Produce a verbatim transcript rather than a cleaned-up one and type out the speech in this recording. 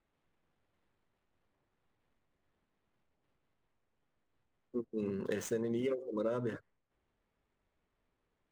Hı hı. E senin iyi o zaman abi.